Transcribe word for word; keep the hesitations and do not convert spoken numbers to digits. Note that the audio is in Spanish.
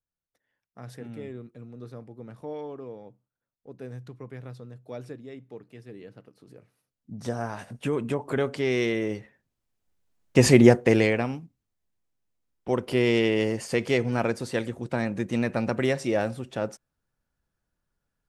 hacer que Mm, el, el mundo sea un poco mejor o, o tenés tus propias razones, ¿cuál sería y por qué sería esa red social? ya, yo, yo creo que, que sería Telegram, porque sé que es una red social que justamente tiene tanta privacidad en sus chats